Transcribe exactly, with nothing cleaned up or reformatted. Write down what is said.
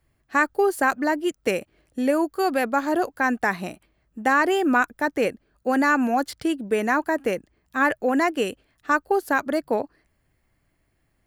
ᱦᱟᱹᱠᱩ ᱥᱟᱵ ᱞᱟᱹᱜᱤᱫ ᱛᱮ ᱞᱟᱹᱣᱠᱟᱹ ᱵᱮᱣᱦᱟᱨᱚᱜ ᱠᱟᱱ ᱛᱟᱦᱮᱸ, ᱫᱟᱨᱮ ᱢᱟᱜ ᱠᱟᱛᱮᱫ ᱚᱱᱟ ᱢᱚᱸᱡᱽ ᱴᱷᱤᱠ ᱵᱮᱱᱟᱣ ᱠᱟᱛᱮᱫ ᱟᱨ ᱚᱱᱟ ᱜᱮ ᱦᱟᱹᱠᱩ ᱥᱟᱵ ᱨᱮᱠᱚ